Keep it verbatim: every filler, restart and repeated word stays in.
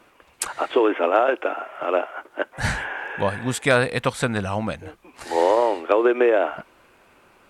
Atzo bezala, eta, ara. Bo, guzkia etortzen dela, omen. Bo, gaude mea.